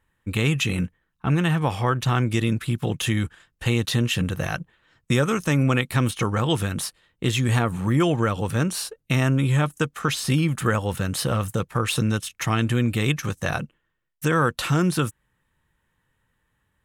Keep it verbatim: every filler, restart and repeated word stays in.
engaging, I'm going to have a hard time getting people to pay attention to that. The other thing when it comes to relevance is you have real relevance and you have the perceived relevance of the person that's trying to engage with that. There are tons of